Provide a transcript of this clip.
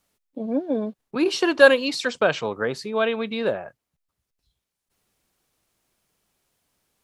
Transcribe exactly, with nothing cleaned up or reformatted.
Mm-hmm. We should have done an Easter special, Gracie. Why didn't we do that?